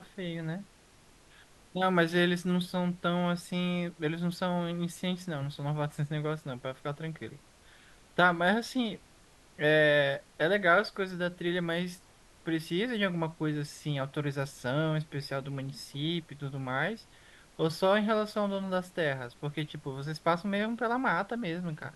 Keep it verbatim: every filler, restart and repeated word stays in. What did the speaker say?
feio, né? Não, mas eles não são tão assim. Eles não são iniciantes, não. Não são novatos nesse negócio, não. Pra ficar tranquilo. Tá, mas assim. É, é legal as coisas da trilha, mas precisa de alguma coisa assim, autorização especial do município e tudo mais? Ou só em relação ao dono das terras? Porque, tipo, vocês passam mesmo pela mata mesmo, cara.